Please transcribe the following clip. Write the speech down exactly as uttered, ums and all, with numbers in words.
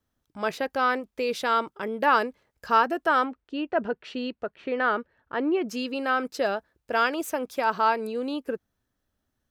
मशकान्, तेषाम् अण्डान् खादतां कीटभक्षि पक्षिणाम्, अन्यजीविनां च प्राणिसङ्ख्याः न्यूनीकृ